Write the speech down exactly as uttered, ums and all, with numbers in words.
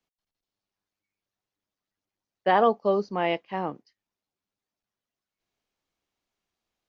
That'll close my account.